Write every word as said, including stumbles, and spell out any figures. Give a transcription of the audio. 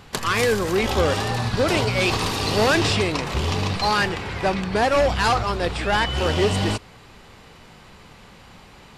Iron Reaper putting a crunching on the metal out on the track for his